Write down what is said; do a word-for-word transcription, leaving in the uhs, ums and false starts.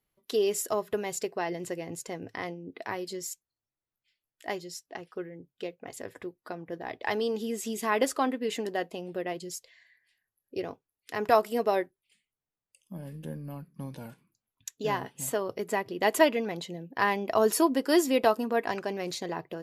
case of domestic violence against him, and I just I just I couldn't get myself to come to that. I mean, he's he's had his contribution to that thing, but I just, you know, I'm talking about. I did not know that. Yeah, yeah, yeah. So exactly. That's why I didn't mention him. And also because we're talking about unconventional actors.